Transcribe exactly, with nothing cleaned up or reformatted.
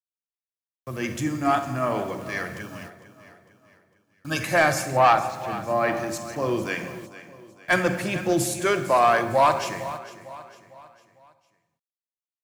for they do not know what they are doing. And they cast lots to divide his clothing, and the people stood by watching.